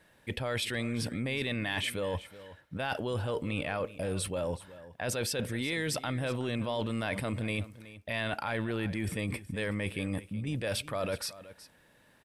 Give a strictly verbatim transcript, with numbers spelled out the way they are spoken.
guitar strings made in Nashville. That will help me out as well. As I've said for years, I'm heavily involved in that company, and I really do think they're making the best products.